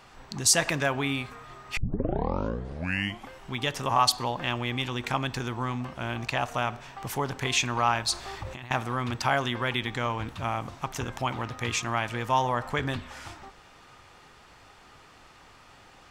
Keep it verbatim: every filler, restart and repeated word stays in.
The second that we we we get to the hospital, and we immediately come into the room uh, in the cath lab before the patient arrives, and have the room entirely ready to go, and uh, up to the point where the patient arrives. We have all of our equipment